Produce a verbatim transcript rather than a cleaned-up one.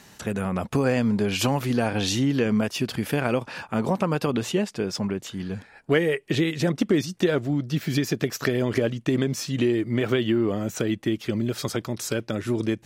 Très d'un, d'un poème de Jean Villard-Gilles, Mathieu Truffert. Alors, un grand amateur de sieste, semble-t-il. Oui, j'ai, j'ai un petit peu hésité à vous diffuser cet extrait, en réalité, même s'il est merveilleux. Hein. Ça a été écrit en dix-neuf cent cinquante-sept, un jour d'été.